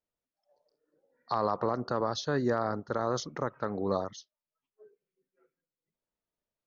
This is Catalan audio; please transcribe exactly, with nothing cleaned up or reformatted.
A la planta baixa hi ha entrades rectangulars.